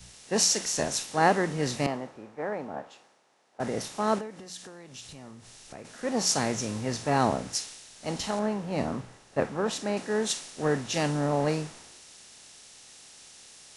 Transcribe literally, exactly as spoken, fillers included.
This success flattered his vanity very much, but his father discouraged him by criticizing his ballads and telling him that verse makers were generally